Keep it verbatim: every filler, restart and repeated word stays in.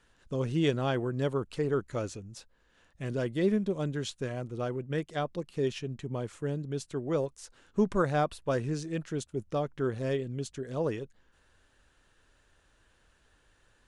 though he and I were never cater cousins, and I gave him to understand that I would make application to my friend Mister Wilkes, who perhaps by his interest with Doctor Hay and Mister Elliot